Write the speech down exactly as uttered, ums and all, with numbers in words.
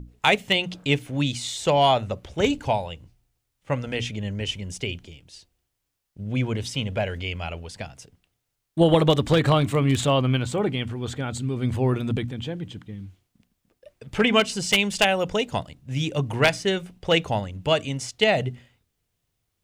I think if we saw the play calling from the Michigan and Michigan State games, we would have seen a better game out of Wisconsin. Well, what about the play calling from you saw in the Minnesota game for Wisconsin moving forward in the Big Ten Championship game? Pretty much the same style of play calling, the aggressive play calling. But instead,